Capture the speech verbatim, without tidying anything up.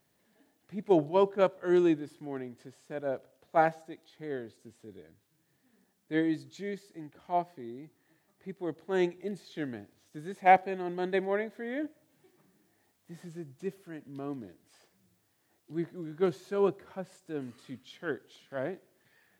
People woke up early this morning to set up plastic chairs to sit in. There is juice and coffee. People are playing instruments. Does this happen on Monday morning for you? This is a different moment. We, we go so accustomed to church, right?